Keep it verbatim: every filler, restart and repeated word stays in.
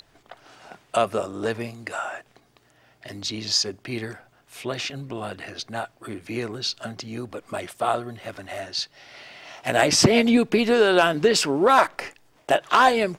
of the living God. And Jesus said, Peter, flesh and blood has not revealed this unto you, but my Father in heaven has. And I say unto you, Peter, that on this rock that I am